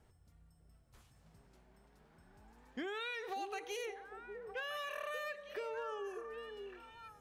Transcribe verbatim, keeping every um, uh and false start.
Ei, volta aqui! Caraca!